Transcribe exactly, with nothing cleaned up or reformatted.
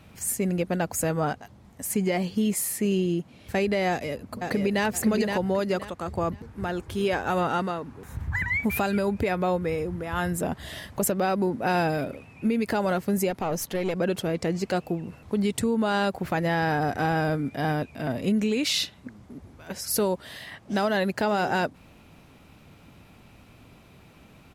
Si ningependa kusema sijahisi faida ya, ya kibinafsi moja kwa moja kutoka kwa malkia ama, ama ufalme upya ambao ume, umeanza, kwa sababu uh, mimi kama mwanafunzi hapa Australia bado tunahitajika kujituma kufanya uh, uh, uh, English. So naona ni kama uh,